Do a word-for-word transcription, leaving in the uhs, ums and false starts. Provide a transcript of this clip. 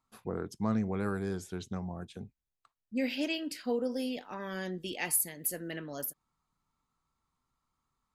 whether it's money, whatever it is, there's no margin. You're hitting totally on the essence of minimalism.